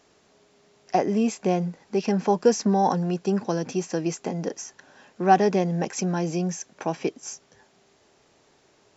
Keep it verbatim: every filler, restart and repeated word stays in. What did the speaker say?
at least then they can focus more on meeting quality service standards rather than maximising profits